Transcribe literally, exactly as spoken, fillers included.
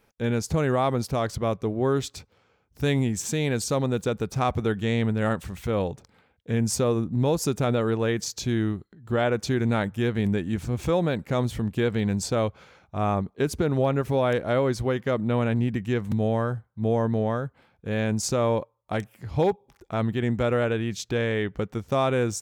And as Tony Robbins talks about, the worst thing he's seen is someone that's at the top of their game and they aren't fulfilled. And so most of the time that relates to gratitude and not giving, that you fulfillment comes from giving. And so um, it's been wonderful. I, I always wake up knowing I need to give more, more, more. And so I hope I'm getting better at it each day. But the thought is